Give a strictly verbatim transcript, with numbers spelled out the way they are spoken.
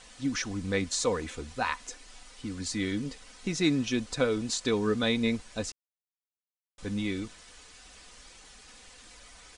"You shall be made sorry for that," he resumed, his injured tone still remaining as he anew.